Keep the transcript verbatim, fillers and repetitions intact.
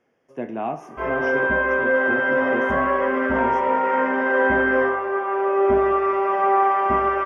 der Glasflasche schmeckt wirklich besser als